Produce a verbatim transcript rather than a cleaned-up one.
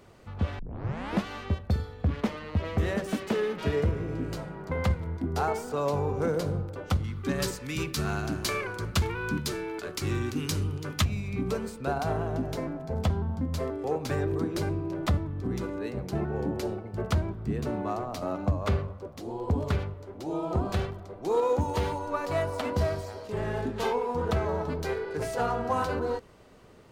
Yesterday I saw her, she passed me by. I didn't even smile, for memory breathing warm in my heart. Whoa, whoa, whoa, I guess you just can't hold on to someone with